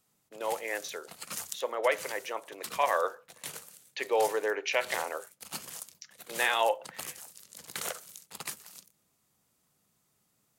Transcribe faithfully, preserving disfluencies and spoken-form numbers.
No answer. So my wife and I jumped in the car to go over there to check on her. Now,